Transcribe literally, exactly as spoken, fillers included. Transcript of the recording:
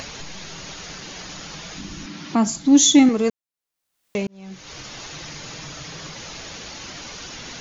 Послушаем рыночное решение.